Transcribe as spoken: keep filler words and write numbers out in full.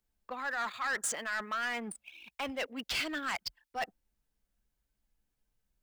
guard our hearts and our minds, and that we cannot but